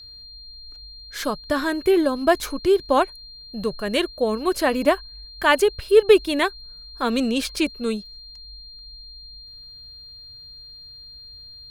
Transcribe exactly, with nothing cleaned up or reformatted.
সপ্তাহান্তের লম্বা ছুটির পর দোকানের কর্মচারীরা কাজে ফিরবে কিনা আমি নিশ্চিত নই।